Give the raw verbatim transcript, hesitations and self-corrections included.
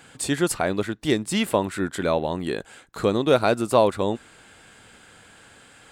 其实采用的是电击方式治疗网瘾，可能对孩子造成